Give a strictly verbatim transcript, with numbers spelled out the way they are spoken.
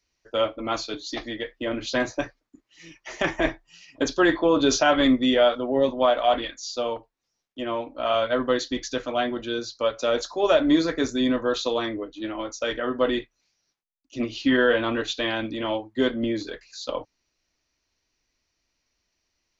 the, the message, see if you get, he understands it. It's pretty cool just having the uh, the worldwide audience. So, you know, uh, everybody speaks different languages, but uh, it's cool that music is the universal language. You know, it's like everybody can hear and understand, you know, good music. So.